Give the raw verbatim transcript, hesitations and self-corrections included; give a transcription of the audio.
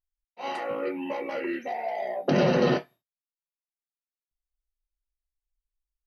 I'm a laser.